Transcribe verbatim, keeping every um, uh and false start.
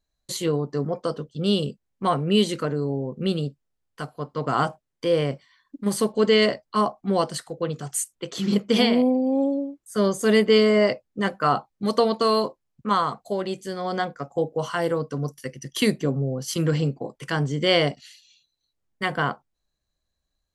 しようって思った時に、まあミュージカルを見に行ったことがあって、もうそこで、あ、もう私ここに立つって決めて、そう、それで、なんか、もともと、まあ、公立のなんか高校入ろうと思ってたけど、急遽もう進路変更って感じで、なんか、